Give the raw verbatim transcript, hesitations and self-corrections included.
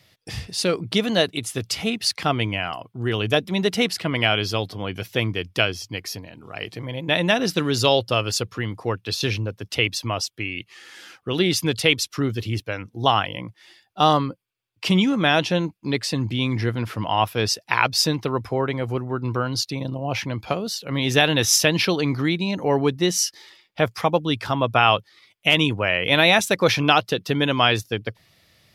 So given that it's the tapes coming out, really, that I mean, the tapes coming out is ultimately the thing that does Nixon in, right? I mean, and, and that is the result of a Supreme Court decision that the tapes must be released, and the tapes prove that he's been lying. Um, can you imagine Nixon being driven from office absent the reporting of Woodward and Bernstein in the Washington Post? I mean, is that an essential ingredient, or would this have probably come about anyway? And I asked that question not to, to minimize the, the